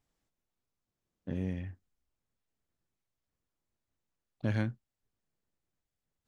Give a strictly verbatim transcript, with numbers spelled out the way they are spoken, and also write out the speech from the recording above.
É. Aham.